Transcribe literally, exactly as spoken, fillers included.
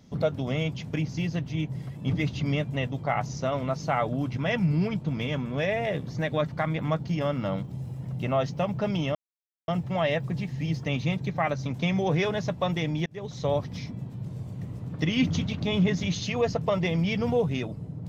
está doente, precisa de investimento na educação, na saúde, mas é muito mesmo, não é esse negócio de ficar maquiando, não. Porque nós estamos caminhando para uma época difícil. Tem gente que fala assim, quem morreu nessa pandemia deu sorte. Triste de quem resistiu a essa pandemia e não morreu.